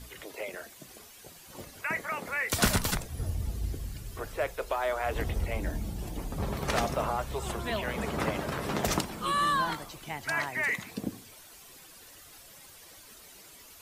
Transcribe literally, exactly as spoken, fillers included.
container. Sniper on place! Protect the biohazard container. Stop the hostiles from securing the container. You can run, but you can't hide.